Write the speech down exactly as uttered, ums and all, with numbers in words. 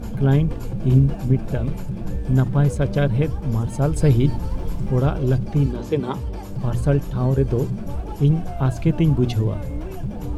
ᱠᱞᱟᱭᱮᱱᱴ, ᱤᱧ ᱢᱤᱫᱴᱟᱝ ᱱᱟᱯᱟᱭ ᱥᱟᱪᱟᱨᱦᱮᱫ ᱢᱟᱨᱥᱟᱞ ᱥᱟᱹᱦᱤᱡ ᱚᱲᱟᱜ ᱞᱟᱹᱠᱛᱤ ᱱᱟᱥᱮᱱᱟᱜ ᱯᱟᱨᱥᱟᱞ ᱴᱷᱟᱶ ᱨᱮᱫᱚ ᱤᱧ ᱟᱥᱠᱮᱛ ᱤᱧ ᱵᱩᱡᱷᱟᱹᱣᱟ ᱾